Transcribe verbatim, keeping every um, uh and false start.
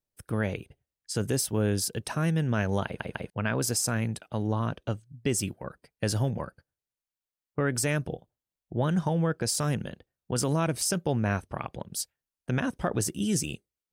grade. So this was a time in my life when I was assigned a lot of busy work as homework. For example, one homework assignment was a lot of simple math problems. The math part was easy,